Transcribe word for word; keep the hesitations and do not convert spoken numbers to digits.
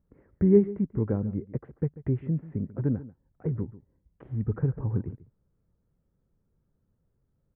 P H D ꯄ꯭ꯔꯣꯒ꯭ꯔꯥꯝꯒꯤ ꯑꯦꯛꯁꯄꯦꯛꯇꯦꯁꯟꯁꯤꯡ ꯑꯗꯨꯅ ꯑꯩꯕꯨ ꯀꯤꯕ ꯈꯔ ꯐꯥꯎꯍꯜꯂꯤ꯫